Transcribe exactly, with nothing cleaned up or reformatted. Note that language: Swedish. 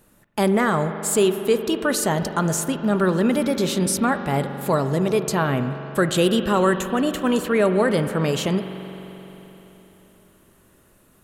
And now, save fifty percent on the Sleep Number limited edition smart bed for a limited time. For J D Power twenty twenty-three award information,